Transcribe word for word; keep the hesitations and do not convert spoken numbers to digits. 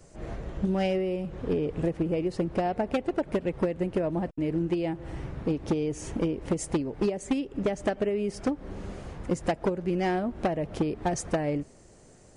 nueve eh, refrigerios en cada paquete, porque recuerden que vamos a tener un día eh, que es eh, festivo. Y así ya está previsto, está coordinado para que hasta el